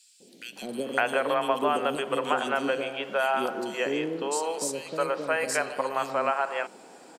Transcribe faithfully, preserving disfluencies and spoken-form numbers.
agar Ramadan lebih bermakna bagi kita, yaitu selesaikan permasalahan yang